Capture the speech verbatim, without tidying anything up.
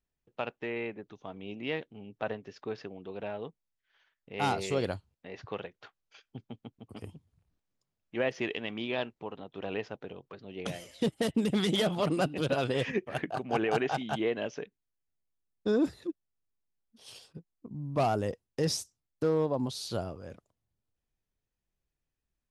Parte de tu familia, un parentesco de segundo grado. Ah, Eh, suegra. es correcto. Ok. Iba a decir enemiga por naturaleza, pero pues no llega a eso. Enemiga por naturaleza. Como leones y hienas, ¿eh? Vale, esto vamos a ver.